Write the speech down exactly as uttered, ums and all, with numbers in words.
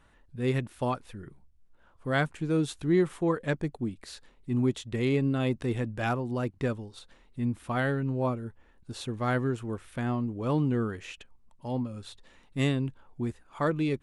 they had fought through. For after those three or four epic weeks, in which day and night they had battled like devils, in fire and water, the survivors were found well nourished, almost, and with hardly a